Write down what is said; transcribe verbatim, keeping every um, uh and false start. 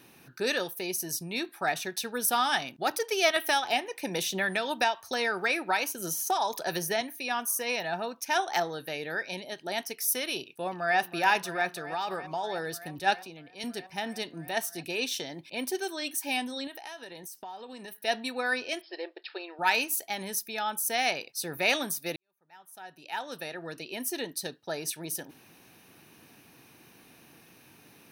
Goodell faces new pressure to resign. What did the N F L and the commissioner know about player Ray Rice's assault of his then-fiancée in a hotel elevator in Atlantic City? Former F B I Director Robert Mueller is conducting an independent investigation into the league's handling of evidence following the February incident between Rice and his fiancée. Surveillance video from outside the elevator where the incident took place recently